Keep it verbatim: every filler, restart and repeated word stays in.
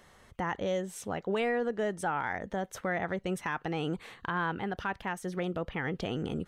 That is like where the goods are. That's where everything's happening. Um, and the podcast is Rainbow Parenting, and you